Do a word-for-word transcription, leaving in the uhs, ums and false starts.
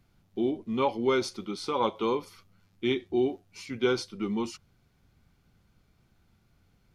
au nord-ouest de Saratov et au sud-est de Moscou.